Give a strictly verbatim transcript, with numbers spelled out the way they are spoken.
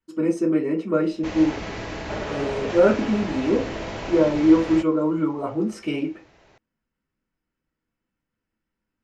experiência semelhante, mas tipo, é, eu era pequenininho, e aí eu fui jogar um jogo lá, RuneScape.